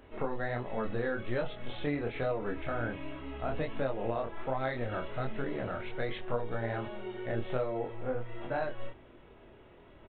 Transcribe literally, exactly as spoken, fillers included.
program are there just to see the shuttle return, I think felt a lot of pride in our country and our space program, and so uh, that